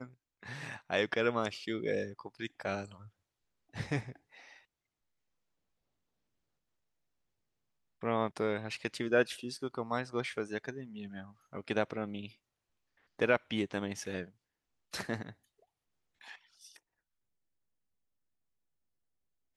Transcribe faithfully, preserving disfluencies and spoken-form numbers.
Aí o cara machuca, é complicado, mano. Pronto, é, acho que atividade física é o que eu mais gosto de fazer é academia mesmo. É o que dá pra mim. Terapia também serve.